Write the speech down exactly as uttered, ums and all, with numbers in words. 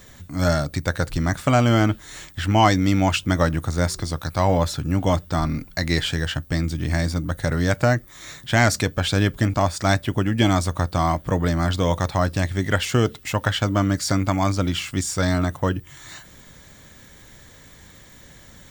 titeket ki megfelelően, és majd mi most megadjuk az eszközöket ahhoz, hogy nyugodtan, egészségesebb pénzügyi helyzetbe kerüljetek, és ehhez képest egyébként azt látjuk, hogy ugyanazokat a problémás dolgokat hajtják végre, sőt, sok esetben még szerintem azzal is visszaélnek, hogy